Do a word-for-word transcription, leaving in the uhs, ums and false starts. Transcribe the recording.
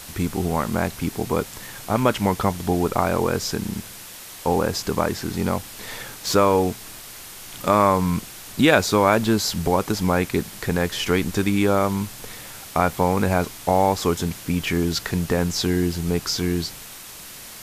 people who aren't Mac people, but I'm much more comfortable with iOS and O S devices, you know. So um yeah, so I just bought this mic. It connects straight into the um iPhone. It has all sorts of features, condensers, mixers,